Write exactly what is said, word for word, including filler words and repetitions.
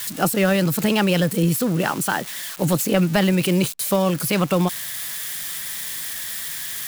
Alltså jag har ju ändå fått hänga med lite i historien så här, och fått se väldigt mycket nytt folk och se vart de